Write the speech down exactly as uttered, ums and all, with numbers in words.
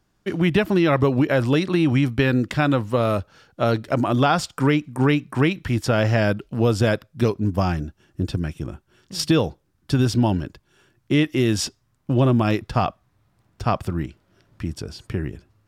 We definitely are, but we, as lately we've been kind of, uh, uh, my last great, great, great pizza I had was at Goat and Vine in Temecula. Still, to this moment, it is one of my top, top three pizzas, period.